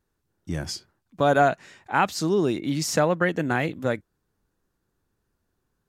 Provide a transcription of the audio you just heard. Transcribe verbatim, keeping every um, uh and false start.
Yes. But uh, absolutely, you celebrate the night. Like,